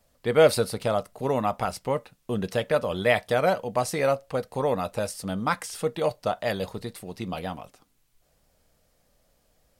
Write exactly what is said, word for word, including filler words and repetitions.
Det behövs ett så kallat coronapassport undertecknat av läkare och baserat på ett coronatest som är max fyrtioåtta eller sjuttiotvå timmar gammalt.